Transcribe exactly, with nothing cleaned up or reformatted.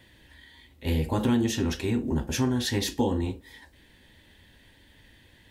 Eh, cuatro años en los que una persona se expone